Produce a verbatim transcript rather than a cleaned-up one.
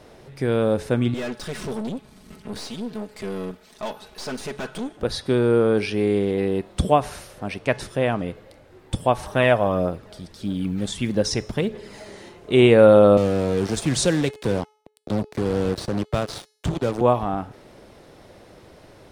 Euh, familial très fourni aussi, donc euh, alors, ça ne fait pas tout parce que j'ai trois, enfin j'ai quatre frères, mais trois frères euh, qui, qui me suivent d'assez près et euh, je suis le seul lecteur, donc euh, ça n'est pas tout d'avoir un,